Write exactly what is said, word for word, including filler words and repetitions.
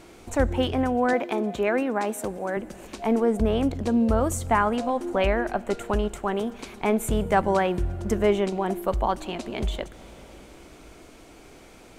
Walter Payton Award and Jerry Rice Award, and was named the most valuable player of the twenty twenty N C double A Division one Football Championship.